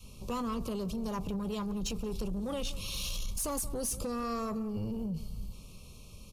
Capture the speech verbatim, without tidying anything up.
Plan, altele vin de la primăria municipiului Târgu Mureș. S-a spus că